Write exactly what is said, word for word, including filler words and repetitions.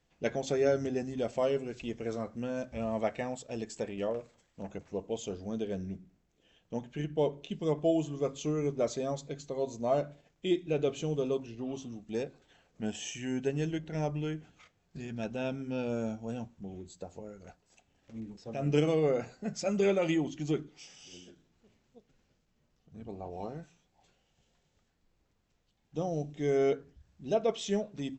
La conseillère Mélanie Lefebvre, qui est présentement en vacances à l'extérieur, donc elle ne pouvait pas se joindre à nous. Donc, qui propose l'ouverture de la séance extraordinaire et l'adoption de l'ordre du jour, s'il vous plaît? Monsieur Daniel-Luc Tremblay et Madame, euh, voyons, maudite affaire, Sandra, euh, Sandra Loriot, excusez. On va l'avoir. Donc, euh, l'adoption des